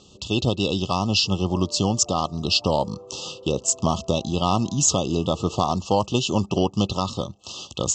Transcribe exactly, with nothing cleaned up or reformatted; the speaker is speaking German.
Vertreter der iranischen Revolutionsgarden gestorben. Jetzt macht der Iran Israel dafür verantwortlich und droht mit Rache. Das